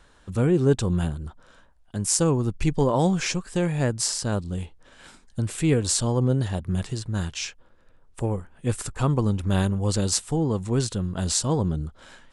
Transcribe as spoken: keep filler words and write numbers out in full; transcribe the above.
a very little man, and so the people all shook their heads sadly, and feared Solomon had met his match. For if the Cumberland man was as full of wisdom as Solomon,